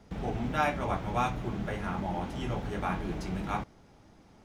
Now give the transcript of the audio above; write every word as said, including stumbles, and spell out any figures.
ผมได้ประวัติมาว่าคุณไปหาหมอที่โรงพยาบาลอื่นจริงไหมครับ